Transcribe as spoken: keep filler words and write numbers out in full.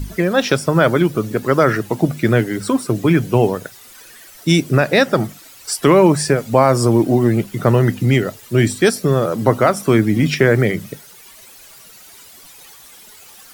Так или иначе, основная валюта для продажи и покупки энергоресурсов были доллары. И на этом строился базовый уровень экономики мира. Ну, естественно, богатство и величие Америки.